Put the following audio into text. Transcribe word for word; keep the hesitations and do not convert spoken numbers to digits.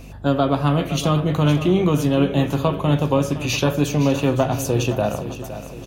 و به همه پیشنهاد میکنم که این گزینه رو انتخاب کنه تا باعث پیشرفتشون بشه و افزایش درآمد.